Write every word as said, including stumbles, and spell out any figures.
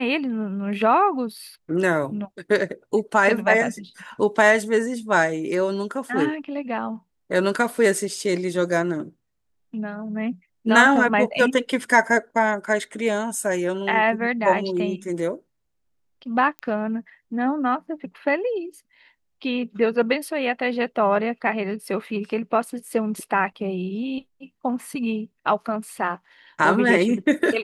ele no- nos jogos? Não. Não, O pai você não vai vai, pra ass- assistir. o pai às vezes vai. Eu nunca fui. Ah, que legal. Eu nunca fui assistir ele jogar, não. Não, né? Não, Nossa, é mas porque eu hein, tenho que ficar com, a- com a- com as crianças e eu não é tenho verdade, como ir, tem. entendeu? Que bacana. Não, nossa, eu fico feliz. Que Deus abençoe a trajetória, a carreira do seu filho, que ele possa ser um destaque aí e conseguir alcançar o objetivo Amém. dele.